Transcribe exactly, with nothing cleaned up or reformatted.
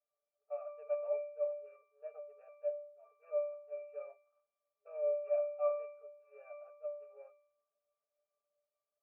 uh, the anode uh, with negative effect on zero potential. So yeah, uh, this could be uh, something worth